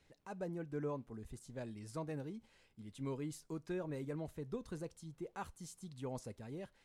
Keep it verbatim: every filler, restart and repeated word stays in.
à Bagnoles-de-l'Orne pour le festival Les Andenneries. Il est humoriste, auteur, mais a également fait d'autres activités artistiques durant sa carrière.